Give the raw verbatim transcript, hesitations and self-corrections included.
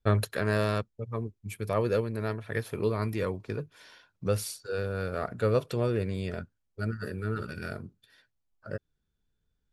فهمتك. انا بصراحة مش متعود قوي ان انا اعمل حاجات في الاوضه عندي او كده. بس آه، جربت مره يعني ان انا ان انا